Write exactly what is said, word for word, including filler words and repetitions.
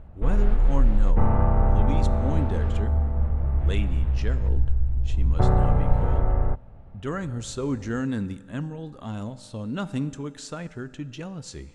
Whether or no Louise Poindexter, Lady Gerald, she must now be called, during her sojourn in the Emerald Isle saw nothing to excite her to jealousy.